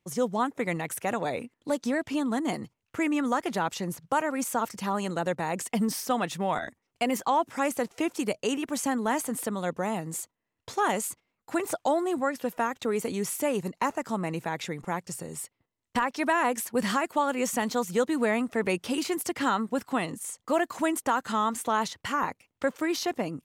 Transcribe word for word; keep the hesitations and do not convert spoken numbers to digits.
you'll want for your next getaway, like European linen, premium luggage options, buttery soft Italian leather bags, and so much more. And is all priced at fifty to eighty percent less than similar brands. Plus, Quince only works with factories that use safe and ethical manufacturing practices. Pack your bags with high-quality essentials you'll be wearing for vacations to come with Quince. Go to quince dot com slash pack for free shipping